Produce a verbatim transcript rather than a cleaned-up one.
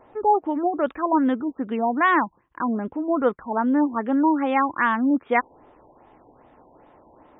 गावखौ मदद खालामनो गोसो गैयाब्ला आं नोंखौ मदद खालामनो हागोन ना हाया आं मिथिया।